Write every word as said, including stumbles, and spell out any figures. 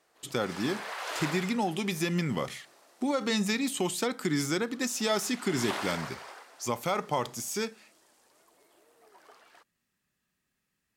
gösterdiği tedirgin olduğu bir zemin var. Bu ve benzeri sosyal krizlere bir de siyasi kriz eklendi. Zafer Partisi